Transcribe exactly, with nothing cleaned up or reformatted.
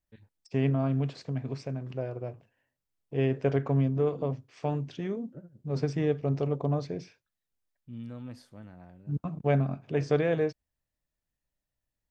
Sí, no, hay muchos que me gustan, la verdad. Eh, te recomiendo Of Foundry. No sé si de pronto lo conoces. No me suena, la verdad. ¿No? Bueno, la historia de él es